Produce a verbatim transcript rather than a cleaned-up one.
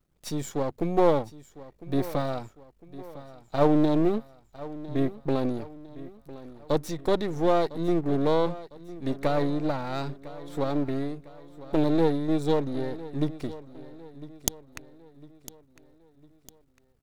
sisuakumbo befa aunanu beplania oti Côte d'Ivoire inglolo likai la suambe plele inzolie like